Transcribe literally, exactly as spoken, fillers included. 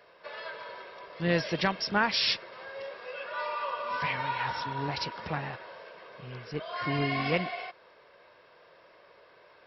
There's the jump smash. Very athletic player. Is it Kuyen?